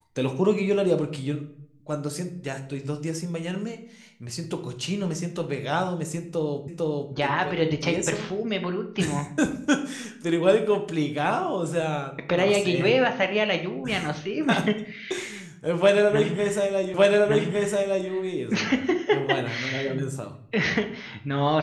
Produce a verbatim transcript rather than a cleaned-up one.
Te lo juro que yo lo haría porque yo cuando siento, ya estoy dos días sin bañarme, me siento cochino, me siento pegado, me siento, siento eh, Ya, pero te echáis tieso, perfume por último. pero igual es complicado, o sea, no Esperáis a que sé. llueva, salía la lluvia, no sé. Es buena la lógica esa de la lluvia, buena la lógica esa de la lluvia y eso. Es buena, no la había pensado. No,